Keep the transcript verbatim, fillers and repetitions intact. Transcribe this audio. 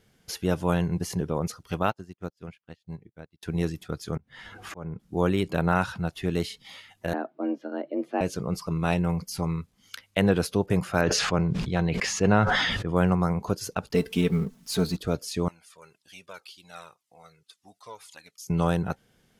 Wir wollen ein bisschen über unsere private Situation sprechen, über die Turniersituation von Wally. Danach natürlich äh, unsere Insights und unsere Meinung zum Ende des Dopingfalls von Jannik Sinner. Wir wollen nochmal ein kurzes Update geben zur Situation von Rybakina und Bukov. Da gibt es einen neuen Artikel